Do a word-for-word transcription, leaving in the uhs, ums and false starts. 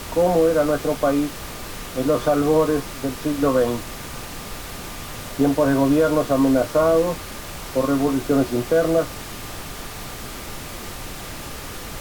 cómo era nuestro país en los albores del siglo veinte. Tiempos de gobiernos amenazados por revoluciones internas,